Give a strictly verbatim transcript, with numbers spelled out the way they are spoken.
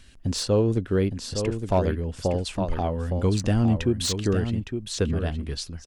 And so the great so Mister Fothergill falls from power and goes down into obscurity, said Madame Goesler.